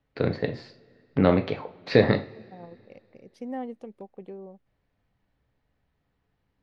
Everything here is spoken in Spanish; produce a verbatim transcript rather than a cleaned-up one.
Entonces, no me quejo. Ah, ok, ok. Sí, no, yo tampoco, yo